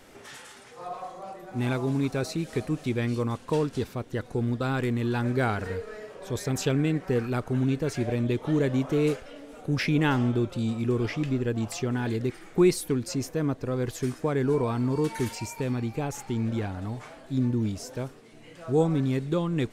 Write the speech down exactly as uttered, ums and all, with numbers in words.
Nella comunità Sikh tutti vengono accolti e fatti accomodare nell'hangar. Sostanzialmente la comunità si prende cura di te cucinandoti i loro cibi tradizionali, ed è questo il sistema attraverso il quale loro hanno rotto il sistema di caste indiano, induista. Uomini e donne